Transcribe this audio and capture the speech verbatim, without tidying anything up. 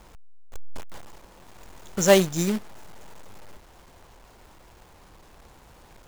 зайди